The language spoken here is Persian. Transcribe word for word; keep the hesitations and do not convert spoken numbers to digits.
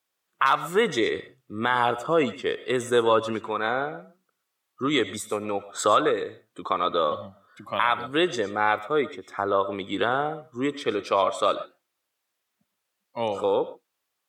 اوریج مردهایی که ازدواج میکنن روی بیست و نه ساله تو کانادا. اوریج مردهایی که طلاق میگیرن روی چهل و چهار ساله. خب